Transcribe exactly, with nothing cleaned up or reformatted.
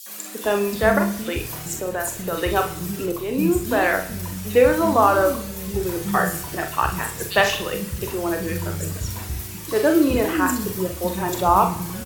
which I'm directly skilled at building up making a newsletter. There's a lot of moving parts in a podcast, especially if you want to do it for business. So it doesn't mean it has to be a full-time job.